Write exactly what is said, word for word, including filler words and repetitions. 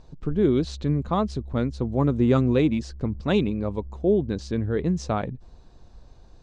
produced in consequence of one of the young ladies complaining of a coldness in her inside.